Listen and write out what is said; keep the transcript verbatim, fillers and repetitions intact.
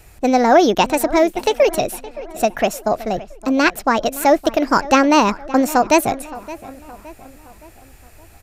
Then the lower you get, I suppose, the thicker it is, said Chris thoughtfully. And that's why it's so thick and hot down there on the salt desert.